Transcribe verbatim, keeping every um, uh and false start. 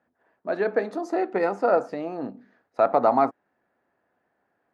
Mas de repente, não sei, pensa assim, sabe, para dar uma